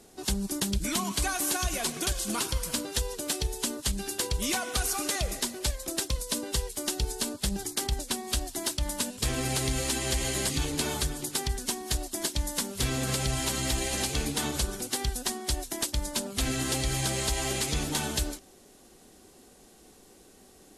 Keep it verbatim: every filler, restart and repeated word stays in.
Lokasa ya Dutch Mark. Ya pas sonné.